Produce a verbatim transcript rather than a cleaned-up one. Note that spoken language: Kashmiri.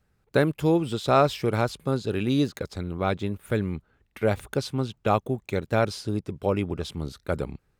تٔمۍ تھوٚو زٕساس شُراہَس منٛز ریلیز گژھَن واجٮ۪ن فلم ٹریفکس منٛز ڈاکو کردار سۭتۍ بالی ووڈَس منٛز قدم۔